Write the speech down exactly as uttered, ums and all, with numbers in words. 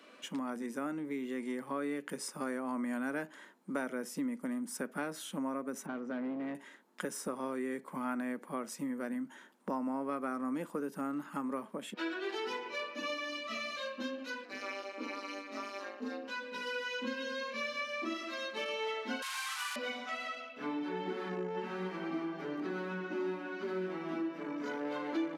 شما عزیزان ویژگی های قصه های عامیانه را بررسی می کنیم. سپس شما را به سرزمین قصه های کهن پارسی می بریم. با ما و برنامه خودتان همراه باشید.